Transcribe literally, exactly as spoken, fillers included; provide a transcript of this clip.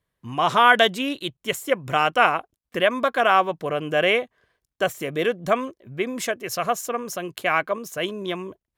महाडजी इत्यस्य भ्राता त्र्यम्बकराव पुरन्दरे, तस्य विरुद्धं विंशतिसहस्रं संख्याकं सैन्यं